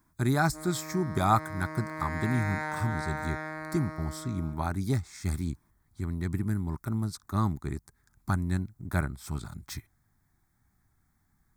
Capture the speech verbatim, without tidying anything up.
ریاستس چھُ بیٛاکھ نقد آمدنی ہُنٛد اہم ذٔریعہٕ تِم پۄنٛسہٕ یِم واریاہ شہری یِم نیبرِمٮ۪ن مُلکن منٛز کٲم کٔرِتھ پننٮ۪ن گرن سوزان چھِ۔